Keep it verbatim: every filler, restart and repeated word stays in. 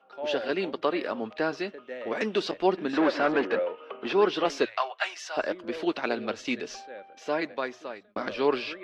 وشغالين بطريقة ممتازة، وعنده سبورت من لويس هاملتون، جورج راسل أو أي سائق بفوت على المرسيدس سايد باي سايد مع جورج